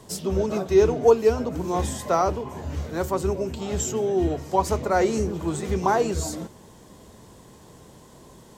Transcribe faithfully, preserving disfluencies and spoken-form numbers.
do mundo inteiro olhando para o nosso estado, né, fazendo com que isso possa atrair, inclusive, mais